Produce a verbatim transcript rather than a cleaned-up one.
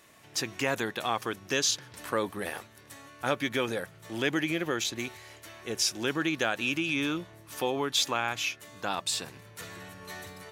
together to offer this program. I hope you go there. Liberty University. It's liberty.edu forward slash Dobson.